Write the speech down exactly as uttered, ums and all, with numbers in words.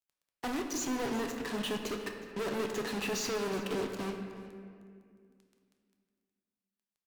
I like to see what makes the country tick, what makes the country so unique in its name.